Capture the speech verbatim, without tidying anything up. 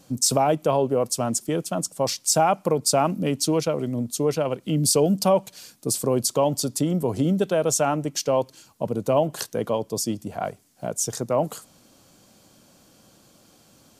im zweiten Halbjahr zwanzig vierundzwanzig fast zehn Prozent mehr Zuschauerinnen und Zuschauer im Sonntag. Das freut das ganze Team, das hinter dieser Sendung steht. Aber der Dank der geht an Sie die Hause. Herzlichen Dank.